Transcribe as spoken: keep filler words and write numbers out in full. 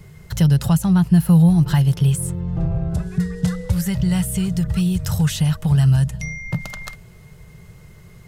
à partir de trois cent vingt-neuf euros en private lease. Vous êtes lassé de payer trop cher pour la mode ?